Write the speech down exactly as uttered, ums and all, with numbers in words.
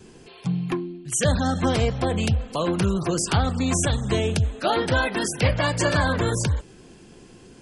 जहाँ भए पनि पाउनुहोस् हामी सँगै कल गर्नुहोस् डेटा चलाउनुहोस्